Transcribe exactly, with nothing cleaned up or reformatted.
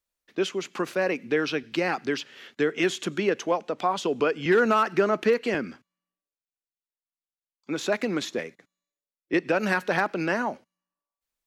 This was prophetic. There's a gap. There's, there is to be a twelfth apostle, but you're not going to pick him. And the second mistake, it doesn't have to happen now.